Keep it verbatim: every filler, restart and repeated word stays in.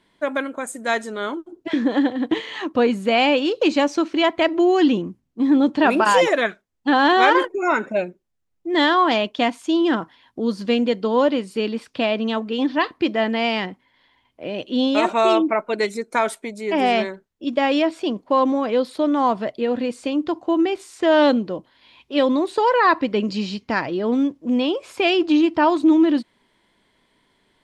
Trabalhando com a cidade, não? Pois é, e já sofri até bullying no trabalho. Mentira! Vai Ah, me conta. não, é que assim, ó, os vendedores, eles querem alguém rápida, né? É, e Aham, assim, para poder editar os pedidos, é, né? e daí assim, como eu sou nova, eu recém tô começando. Eu não sou rápida em digitar, eu n- nem sei digitar os números.